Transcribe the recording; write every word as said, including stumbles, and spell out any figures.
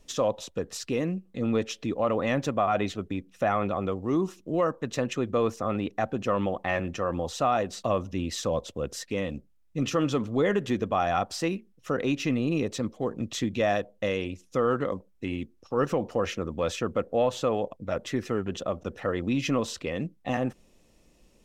salt split skin, in which the autoantibodies would be found on the roof or potentially both on the epidermal and dermal sides of the salt split skin. In terms of where to do the biopsy, for H and E, it's important to get a third of the peripheral portion of the blister, but also about two-thirds of the perilesional skin. And